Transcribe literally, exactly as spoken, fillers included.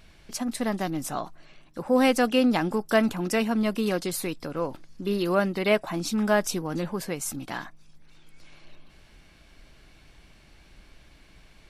창출한다면서 호혜적인 양국 간 경제 협력이 이어질 수 있도록 미 의원들의 관심과 지원을 호소했습니다.